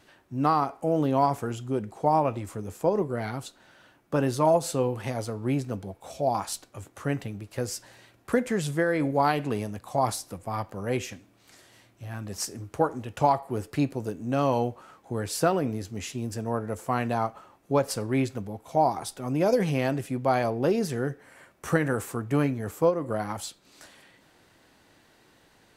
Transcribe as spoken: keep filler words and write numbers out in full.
not only offers good quality for the photographs, but is also has a reasonable cost of printing, because printers vary widely in the cost of operation. And it's important to talk with people that know who are selling these machines in order to find out what's a reasonable cost. On the other hand, if you buy a laser printer for doing your photographs,